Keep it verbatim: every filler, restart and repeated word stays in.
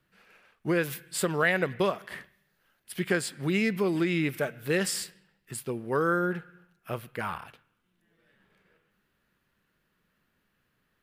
with some random book. It's because we believe that this is the Word of God.